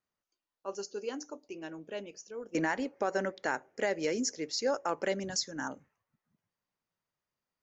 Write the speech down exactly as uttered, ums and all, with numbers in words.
Els estudiants que obtinguen un premi extraordinari poden optar, prèvia inscripció, al Premi Nacional.